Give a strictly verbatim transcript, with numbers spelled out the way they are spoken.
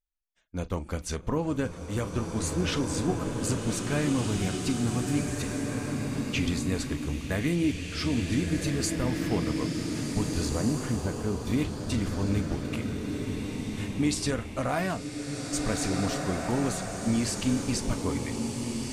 На том конце провода я вдруг услышал звук запускаемого реактивного двигателя. Через несколько мгновений шум двигателя стал фоновым, будто звонивший закрыл дверь телефонной будки. «Мистер Райан?» — спросил мужской голос, низкий и спокойный.